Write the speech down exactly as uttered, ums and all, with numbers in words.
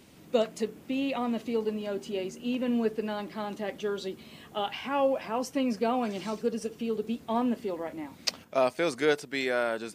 But to be on the field in the O T As, even with the non-contact jersey, uh, how how's things going, and how good does it feel to be on the field right now? Uh, feels good to be uh, just